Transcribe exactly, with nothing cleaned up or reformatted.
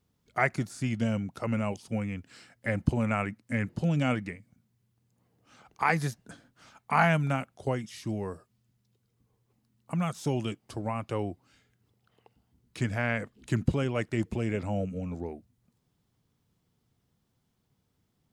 I could see them coming out swinging and pulling out a, and pulling out a game. I just, I am not quite sure. I'm not sold that Toronto can have can play like they played at home on the road.